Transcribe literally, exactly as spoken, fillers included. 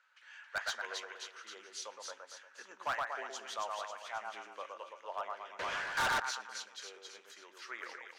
Better was created something. Didn't quite pose himself like he can do, but looked lively and added something to the midfield trio.